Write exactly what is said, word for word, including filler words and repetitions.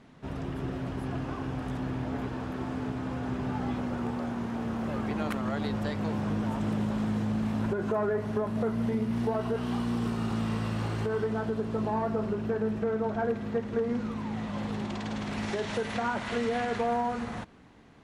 I've been on a rally takeoff. The correct from fifteen Squadron, serving under the command of Lieutenant Colonel Alex Dickley, gets it nicely airborne.